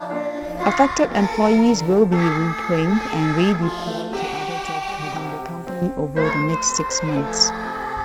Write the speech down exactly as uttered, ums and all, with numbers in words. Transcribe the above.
Affected employees will be retrained and redeployed to other jobs within the company over the next six months.